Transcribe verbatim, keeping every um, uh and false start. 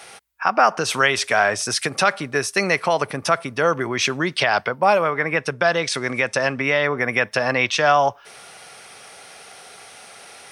How about this race, guys? This Kentucky, this thing they call the Kentucky Derby. We should recap it. By the way, we're going to get to BetX. We're going to get to N B A. We're going to get to N H L.